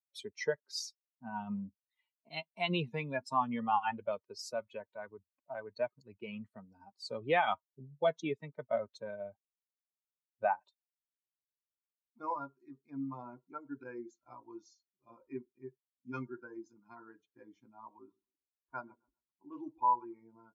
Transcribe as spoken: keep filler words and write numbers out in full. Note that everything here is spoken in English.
or tricks, um, a- anything that's on your mind about this subject, I would I would definitely gain from that. So yeah, what do you think about uh, that? No, in, in my younger days, I was, uh, if, if younger days in higher education, I was kind of a little Pollyanna